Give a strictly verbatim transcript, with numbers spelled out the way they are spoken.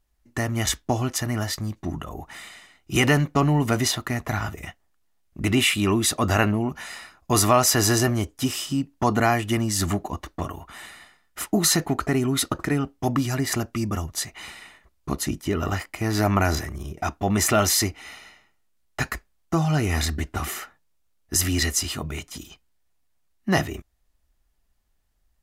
téměř pohlceny lesní půdou. Jeden tonul ve vysoké trávě. Když ji Louis odhrnul, ozval se ze země tichý, podrážděný zvuk odporu. V úseku, který Louis odkryl, pobíhali slepí brouci. Pocítil lehké zamrazení a pomyslel si, tak tohle je hřbitov zvířecích obětí. Nevím.